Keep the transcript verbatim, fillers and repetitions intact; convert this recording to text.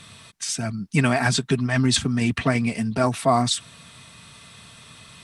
It's, um, you know, it has a good memories for me playing it in Belfast.